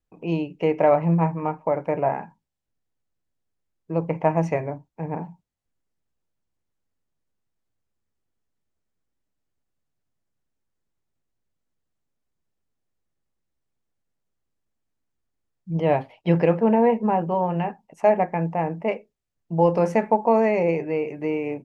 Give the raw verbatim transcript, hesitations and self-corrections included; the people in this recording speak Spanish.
y que trabajes más, más fuerte la, lo que estás haciendo. Ajá. Ya, yo creo que una vez Madonna, ¿sabes? La cantante, botó ese poco de, de, de